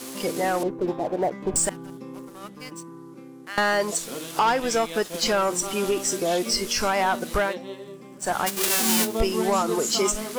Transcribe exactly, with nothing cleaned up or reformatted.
market now. We think about the next big step on the market. And I was offered the chance a few weeks ago to try out the brand new B one, which is